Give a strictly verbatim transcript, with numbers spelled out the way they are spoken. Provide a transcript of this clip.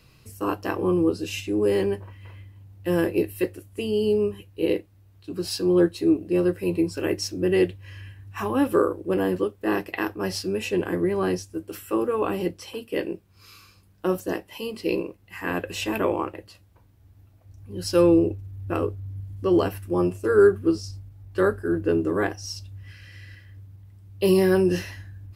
I thought that one was a shoo-in. Uh, it fit the theme. It was similar to the other paintings that I'd submitted. However, when I look back at my submission, I realized that the photo I had taken of that painting had a shadow on it. So about the left one-third was darker than the rest. And